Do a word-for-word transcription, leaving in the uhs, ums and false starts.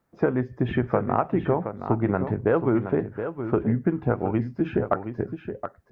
Sozialistische Fanatiker, sogenannte Werwölfe, verüben terroristische Akte.